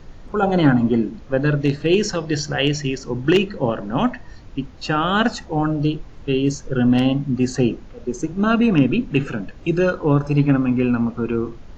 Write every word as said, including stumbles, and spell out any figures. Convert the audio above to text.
അപ്പോൾ അങ്ങനെയാണെങ്കിൽ whether the face of the slice is oblique or not, the charge on the face remain the same. The sigma b may be different. ഇത് ഓർത്തിരിക്കണമെങ്കിൽ നമുക്കൊരു